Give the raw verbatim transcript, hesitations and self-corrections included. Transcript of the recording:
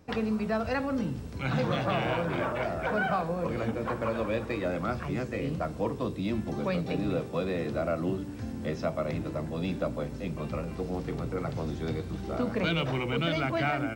Que el invitado era por mí. Ay, por favor, por favor. Porque la gente está esperando verte y además, ay, fíjate, sí, en tan corto tiempo que Cuénteme. tú has tenido después de dar a luz esa parejita tan bonita, pues encontrar tú cómo te encuentras en las condiciones que tú estás. ¿Tú crees? Bueno, por lo menos en la cara.